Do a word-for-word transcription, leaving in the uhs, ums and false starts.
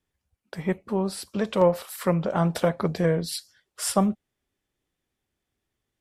The hippos split off from the anthracotheres sometime